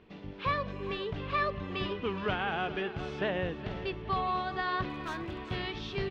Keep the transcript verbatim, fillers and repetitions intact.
Help me, help me, the rabbit said, before the hunter shoots.